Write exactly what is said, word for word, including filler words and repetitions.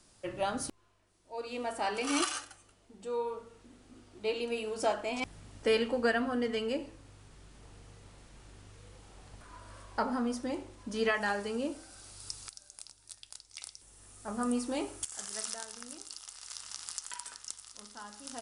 Grams. और ये मसाले हैं जो डेली में यूज़ आते हैं। तेल को गर्म होने देंगे। अब हम इसमें जीरा डाल देंगे। अब हम इसमें अदरक डाल देंगे और साथ ही